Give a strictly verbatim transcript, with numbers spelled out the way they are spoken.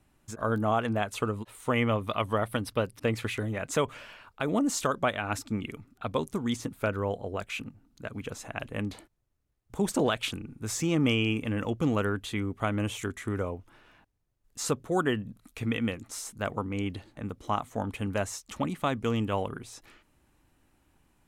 are not in that sort of frame of, of reference, but thanks for sharing that. So I want to start by asking you about the recent federal election that we just had. And post-election, the C M A, in an open letter to Prime Minister Trudeau, supported commitments that were made in the platform to invest twenty-five billion dollars